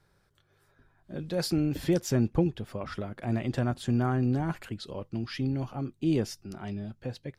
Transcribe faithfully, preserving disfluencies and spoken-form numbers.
Dessen vierzehn-Punkte-Vorschlag einer internationalen Nachkriegsordnung schien noch am ehesten eine Perspektive